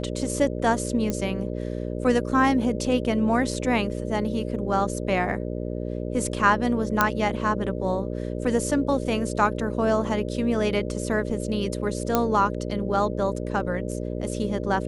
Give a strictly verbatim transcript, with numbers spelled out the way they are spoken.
to sit thus musing, for the climb had taken more strength than he could well spare. His cabin was not yet habitable, for the simple things Doctor Hoyle had accumulated to serve his needs were still locked in well-built cupboards, as he had left